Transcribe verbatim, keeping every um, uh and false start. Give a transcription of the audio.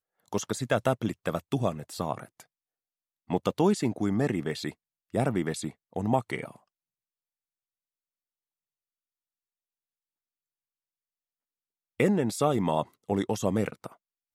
koska sitä täplittävät tuhannet saaret. Mutta toisin kuin merivesi, järvivesi on makeaa. Ennen Saimaa oli osa merta.